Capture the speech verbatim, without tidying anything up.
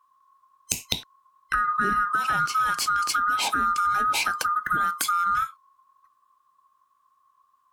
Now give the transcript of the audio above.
Erangi ya kinekye, ebishaka bikurateine.